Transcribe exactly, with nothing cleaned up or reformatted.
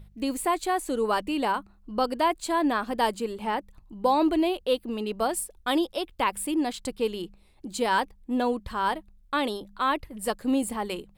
दिवसाच्या सुरुवातीला बगदादच्या नाहदा जिल्ह्यात बॉम्बने एक मिनीबस आणि एक टॅक्सी नष्ट केली, ज्यात नऊ ठार आणि आठ जखमी झाले.